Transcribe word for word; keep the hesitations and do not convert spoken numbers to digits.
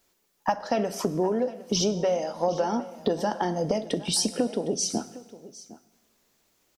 Après le football, Gilbert Robin devint un adepte du cyclotourisme.